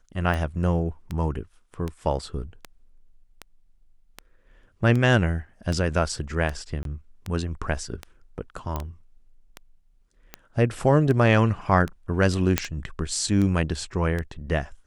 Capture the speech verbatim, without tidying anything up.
and I have no motive for falsehood. My manner, as I thus addressed him, was impressive but calm. I had formed in my own heart a resolution to pursue my destroyer to death,